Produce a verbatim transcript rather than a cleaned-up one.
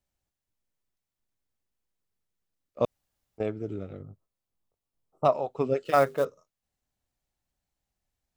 Anlayabilirler, evet. Ha, okuldaki arka